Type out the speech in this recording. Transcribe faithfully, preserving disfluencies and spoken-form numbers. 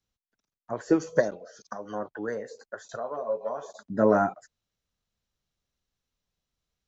Als seus peus, al nord-oest, es troba el Bosc de la Fatarella.